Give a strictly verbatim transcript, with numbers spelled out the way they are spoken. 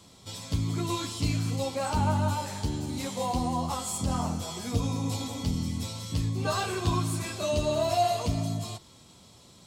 В глухих лугах его остановлю, нарву цветов.